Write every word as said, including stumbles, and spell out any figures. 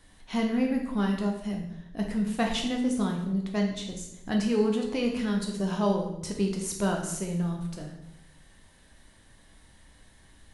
Henry required of him a confession of his life and adventures, and he ordered the account of the whole to be dispersed soon after.